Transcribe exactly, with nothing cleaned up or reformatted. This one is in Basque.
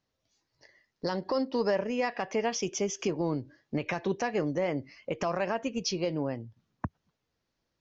Lankontu berriak atera zitzaizkigun, nekatuta geunden, eta horregatik itxi genuen.